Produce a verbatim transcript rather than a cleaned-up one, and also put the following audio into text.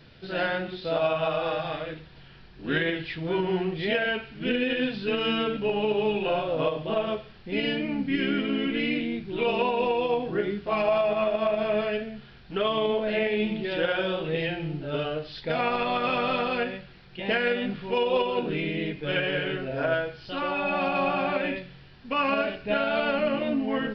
and side, rich wounds yet visible above, in beauty glorified. No angel in the sky can fully bear that sight, but downward